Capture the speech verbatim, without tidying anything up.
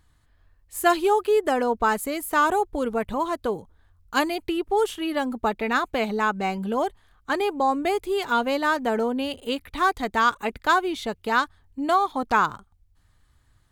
સહયોગી દળો પાસે સારો પુરવઠો હતો અને ટીપુ શ્રીરંગપટણા પહેલાં બેંગ્લોર અને બોમ્બેથી આવેલા દળોને એકઠા થતા અટકાવી શક્યા નહોતા.